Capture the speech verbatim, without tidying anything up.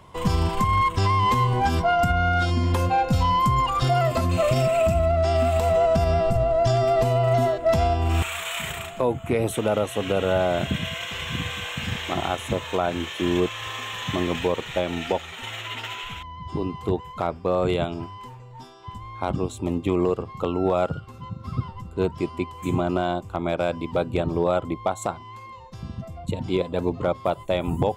Oke saudara-saudara, Mang Asep lanjut mengebor tembok untuk kabel yang harus menjulur keluar ke titik dimana kamera di bagian luar dipasang. Jadi ada beberapa tembok